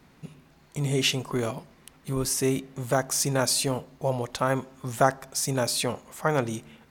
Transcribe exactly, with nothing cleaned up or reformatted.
In Haitian Creole, you will say vaccination one more time, vaccination. Finally,